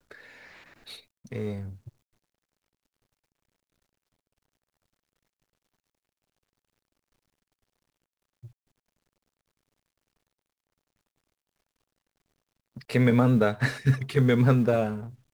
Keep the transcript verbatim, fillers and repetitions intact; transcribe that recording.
Eh, ¿Quién me manda? ¿Quién me manda?